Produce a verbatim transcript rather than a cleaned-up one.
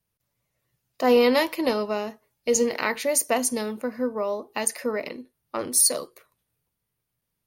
Diana Canova is an actress best known for her role as Corinne on "Soap".